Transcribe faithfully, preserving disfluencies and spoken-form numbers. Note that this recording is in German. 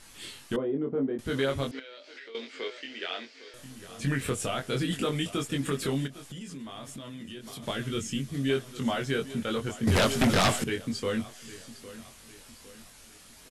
Ja, eh nur beim Wettbewerb hat wir schon vor vielen Jahren ziemlich versagt. Also ich glaube nicht, dass die Inflation mit diesen Maßnahmen jetzt so bald wieder sinken wird, zumal sie ja zum Teil auch erst im Herbst in Kraft treten sollen.